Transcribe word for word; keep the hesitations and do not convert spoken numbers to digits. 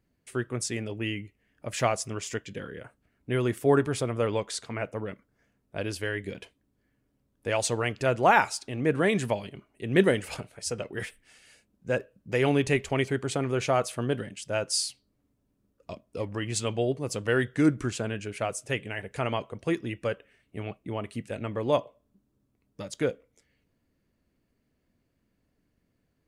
frequency in the league of shots in the restricted area. Nearly forty percent of their looks come at the rim. That is very good. They also rank dead last in mid-range volume. In mid-range volume, I said that weird. That they only take twenty-three percent of their shots from mid-range. That's a, a reasonable, that's a very good percentage of shots to take. You're not going to cut them out completely, but you want, you want to keep that number low. That's good.